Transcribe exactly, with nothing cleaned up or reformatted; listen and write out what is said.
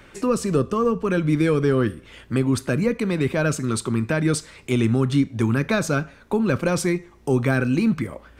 Esto ha sido todo por el video de hoy. Me gustaría que me dejaras en los comentarios el emoji de una casa con la frase hogar limpio.